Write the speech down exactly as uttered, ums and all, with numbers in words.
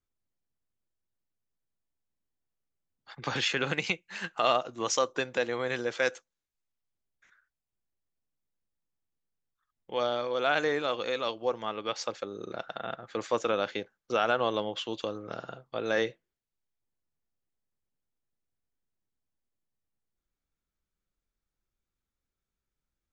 برشلوني. اه اتبسطت انت اليومين اللي فاتوا. و... والاهلي ايه الأخ- إيه الاخبار مع اللي بيحصل في ال- في الفتره الاخيره؟ زعلان ولا مبسوط ولا ولا ايه؟